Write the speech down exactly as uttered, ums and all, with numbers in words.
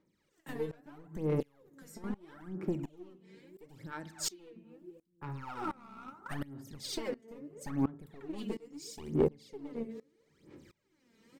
aveva tante occasioni anche di dedicarci a, alle nostre scelte. Siamo anche liberi di scegliere, scegliere